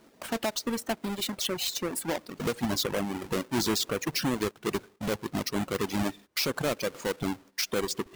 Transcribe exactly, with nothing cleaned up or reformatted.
kwota czterysta pięćdziesiąt sześć złotych. Dofinansowanie mogą uzyskać uczniowie, których dochód na członka rodziny przekracza kwotę czterysta